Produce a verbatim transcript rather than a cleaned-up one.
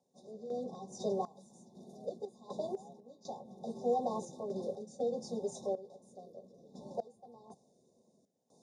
revealing extra loss. If this happens, reach up and pull a mask for you until the tube is fully extended. Place the mask